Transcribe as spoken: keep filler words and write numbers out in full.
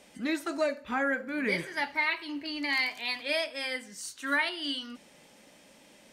These look like pirate booty. This is a packing peanut and it is straying.